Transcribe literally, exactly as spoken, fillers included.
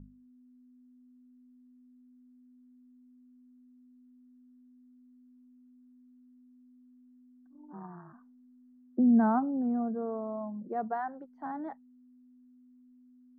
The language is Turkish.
Ah, İnanmıyorum. Ya ben bir tane